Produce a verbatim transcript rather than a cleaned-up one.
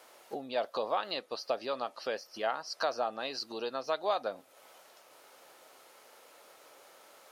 Umiarkowanie postawiona kwestia skazana jest z góry na zagładę